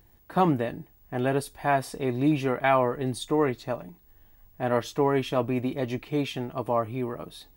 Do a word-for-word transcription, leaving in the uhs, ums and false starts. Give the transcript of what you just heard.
Come then, and let us pass a leisure hour in storytelling, and our story shall be the education of our heroes.